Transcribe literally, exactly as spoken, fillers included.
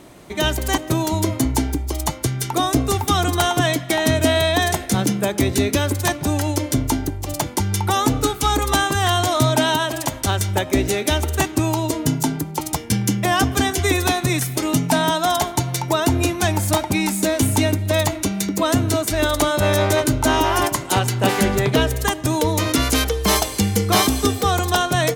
Llegaste tú con tu forma de querer, hasta que llegaste tú con tu forma de adorar, hasta que llegaste tú. He aprendido, he disfrutado cuán inmenso aquí se siente cuando se ama de verdad, hasta que llegaste tú.